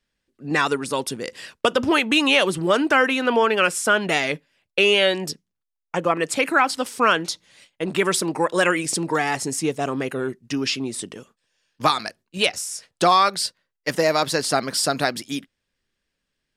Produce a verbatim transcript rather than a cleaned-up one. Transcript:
now the result of it. But the point being, yeah, it was one thirty in the morning on a Sunday, and I go, I'm going to take her out to the front and give her some, gr- let her eat some grass and see if that'll make her do what she needs to do. Vomit. Yes. Dogs, if they have upset stomachs, sometimes eat